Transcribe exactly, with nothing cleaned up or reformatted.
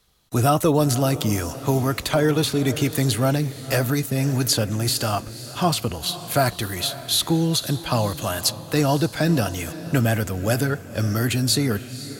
Without the ones like you, who work tirelessly to keep things running, everything would suddenly stop. Hospitals, factories, schools, and power plants, they all depend on you. No matter the weather, emergency, or